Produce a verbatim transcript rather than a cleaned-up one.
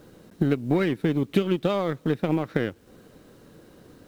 Le bois il fait du turlutage pour les faire marcher.